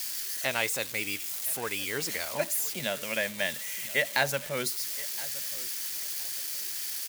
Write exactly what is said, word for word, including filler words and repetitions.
And I said maybe forty years ago. That's, you know, what I meant. It, as opposed to...